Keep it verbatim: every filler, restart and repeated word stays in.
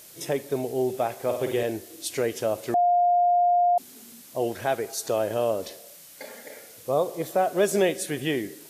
Take them all back up again straight after. Old habits die hard. Well, if that resonates with you,